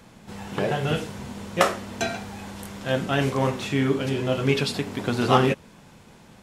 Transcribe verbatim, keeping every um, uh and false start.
Okay. And then, yeah. And I'm going to, I need another meter stick because there's only